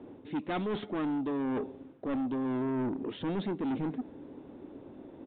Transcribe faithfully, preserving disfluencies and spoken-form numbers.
identificamos cuando, cuando somos inteligentes?